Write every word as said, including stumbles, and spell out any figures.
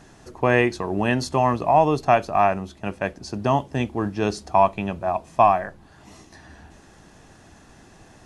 Earthquakes or windstorms, all those types of items can affect it. So don't think we're just talking about fire.